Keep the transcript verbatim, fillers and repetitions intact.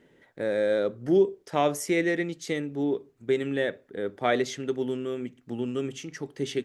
Ee, bu tavsiyelerin için, bu benimle e, paylaşımda bulunduğum bulunduğum için çok teşekkür